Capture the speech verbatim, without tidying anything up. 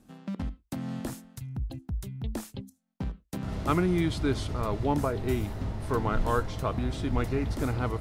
I'm going to use this uh, one by eight for my arch top. You see my gate's going to have a